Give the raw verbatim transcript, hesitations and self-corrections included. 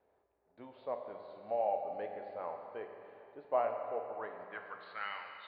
do something small but make it sound thick, just by incorporating different sounds